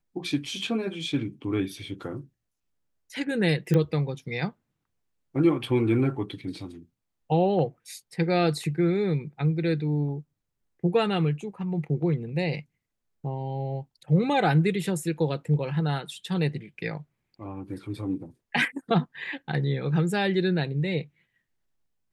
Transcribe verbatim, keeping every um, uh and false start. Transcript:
혹시 추천해 주실 노래 있으실까요? 최근에 들었던 것 중에요? 아니요, 전 옛날 것도 괜찮아요. 어, 제가 지금 안 그래도 보관함을 쭉 한번 보고 있는데, 어, 정말 안 들으셨을 것 같은 걸 하나 추천해 드릴게요. 아, 네, 감사합니다. 아니에요. 감사할 일은 아닌데,